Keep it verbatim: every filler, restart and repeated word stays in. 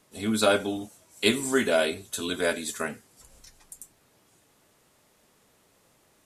He was able every day to live out his dream.